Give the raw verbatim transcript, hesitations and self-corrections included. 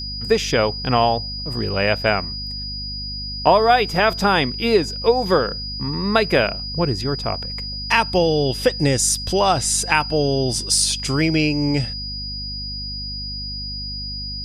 of this show and all of Relay F M. All right, halftime is over. Micah, what is your topic? Apple Fitness Plus, Apple's streaming